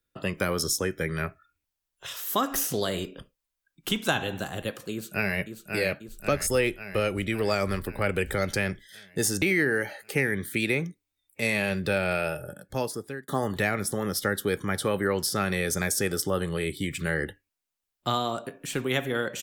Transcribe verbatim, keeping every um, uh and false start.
I think that was a Slate thing now. Fuck Slate. Keep that in the edit, please. All right. Please. All yeah, right. Fuck all Slate, right. but we do rely on them for quite a bit of content. Right. This is Dear Karen Feeding, and uh, Paul's the third column down. It's the one that starts with, my twelve-year-old son is, and I say this lovingly, a huge nerd. Uh, should we have your